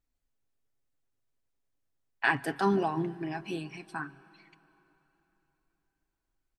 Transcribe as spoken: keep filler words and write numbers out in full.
อาจจะต้องร้องเนื้อเพลงให้ฟัง